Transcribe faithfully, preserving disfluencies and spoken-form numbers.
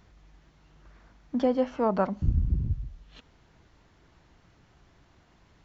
дядя федор